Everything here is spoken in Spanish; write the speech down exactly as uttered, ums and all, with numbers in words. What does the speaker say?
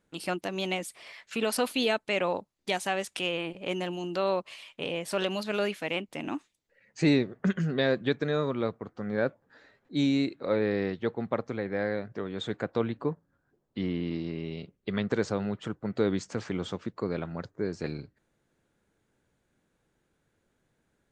religión también es filosofía, pero ya sabes que en el mundo eh, solemos verlo diferente, ¿no? Sí, mira, yo he tenido la oportunidad y eh, yo comparto la idea, digo, yo soy católico y, y me ha interesado mucho el punto de vista filosófico de la muerte desde el